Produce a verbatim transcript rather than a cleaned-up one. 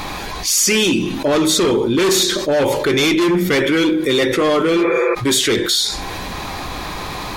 See also List of Canadian federal electoral districts.